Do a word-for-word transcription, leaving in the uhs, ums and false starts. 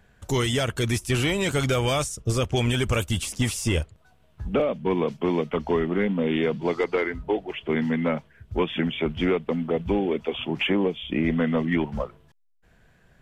Такое яркое достижение, когда вас запомнили практически все. Да, было, было такое время, и я благодарен Богу, что именно в восемьдесят девятом году это случилось, и именно в Юрмале.